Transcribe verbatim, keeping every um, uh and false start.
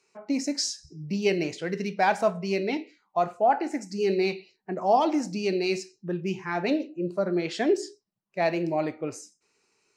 forty-six D N As, twenty-three pairs of D N A or forty-six D N A, and all these D N As will be having informations carrying molecules.